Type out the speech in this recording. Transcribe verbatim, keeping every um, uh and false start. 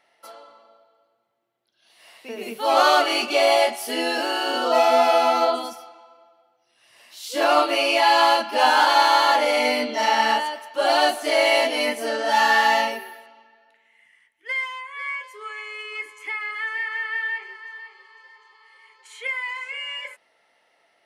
Before we get too old, show me a garden that's bursting into life. Let's waste time. Chase